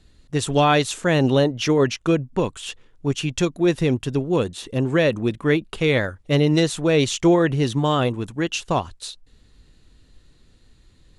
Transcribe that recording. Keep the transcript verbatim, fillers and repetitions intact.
This wise friend lent George good books, which he took with him to the woods and read with great care, and in this way stored his mind with rich thoughts.